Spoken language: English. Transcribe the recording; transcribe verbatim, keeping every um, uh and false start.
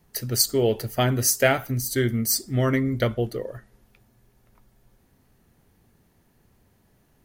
to the school to find the staff and students mourning Dumbledore.